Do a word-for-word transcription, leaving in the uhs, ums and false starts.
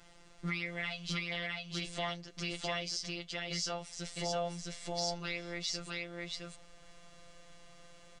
Rearrange, rearrange, we find that the adjacent, the adjacent of the form, the form, square root of, square root of